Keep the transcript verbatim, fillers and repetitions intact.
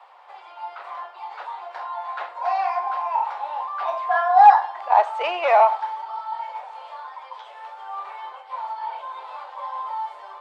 I see you.